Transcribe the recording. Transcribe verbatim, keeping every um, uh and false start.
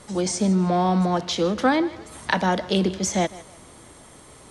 We're seeing more and more children, about eighty percent